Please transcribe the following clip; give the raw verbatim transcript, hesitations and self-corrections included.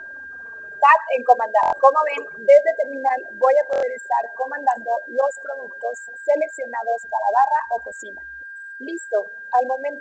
T A T en comandar. Como ven, desde terminal voy a poder estar comandando los productos seleccionados para barra o cocina. Listo. Al momento